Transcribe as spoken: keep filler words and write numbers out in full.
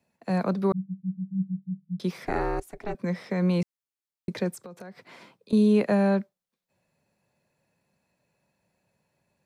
e, odbyło w takich e, sekretnych e, miejscach, secret spotach i e,